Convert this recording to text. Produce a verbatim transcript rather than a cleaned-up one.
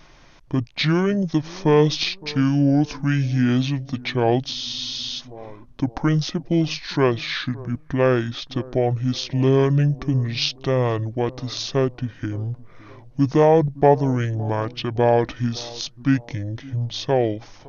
But during the first two or three years of the child's life, the principal stress should be placed upon his learning to understand what is said to him without bothering much about his speaking himself.